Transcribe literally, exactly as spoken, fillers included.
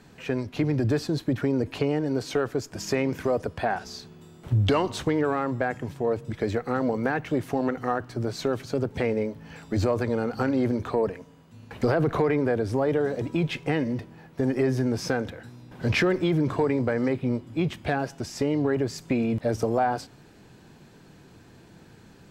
Keeping the distance between the can and the surface the same throughout the pass. Don't swing your arm back and forth because your arm will naturally form an arc to the surface of the painting, resulting in an uneven coating. You'll have a coating that is lighter at each end than it is in the center. Ensure an even coating by making each pass the same rate of speed as the last.